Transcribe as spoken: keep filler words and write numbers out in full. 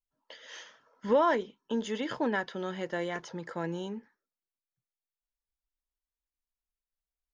وای اینجوری خونتون رو هدایت میکنین؟